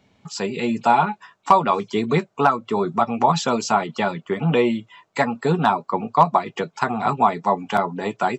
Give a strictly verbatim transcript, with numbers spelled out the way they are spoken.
sĩ y tá, pháo đội chỉ biết lau chùi băng bó sơ sài chờ chuyển đi. Căn cứ nào cũng có bãi trực thăng ở ngoài vòng rào để tải